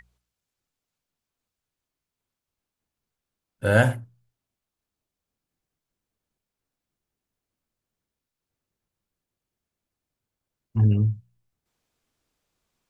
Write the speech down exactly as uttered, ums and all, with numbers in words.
É? Uhum.